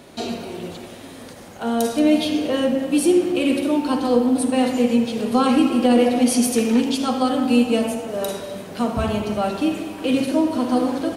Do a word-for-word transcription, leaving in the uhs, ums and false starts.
Demək, bizim elektron kataloqumuz bayaq dediyim kimi vahid idarəetmə sisteminin kitabların qeydiyyat komponenti var ki, elektron kataloqda